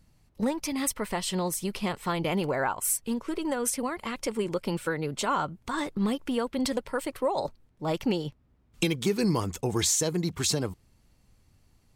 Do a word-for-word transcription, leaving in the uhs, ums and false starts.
LinkedIn has professionals you can't find anywhere else, including those who aren't actively looking for a new job, but might be open to the perfect role, like me. In a given month, over seventy percent of